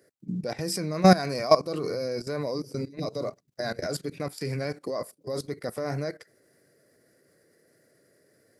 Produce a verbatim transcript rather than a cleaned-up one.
بحيث ان انا يعني اقدر آه، زي ما قلت ان انا اقدر يعني اثبت نفسي هناك وأف- واثبت كفاءة هناك.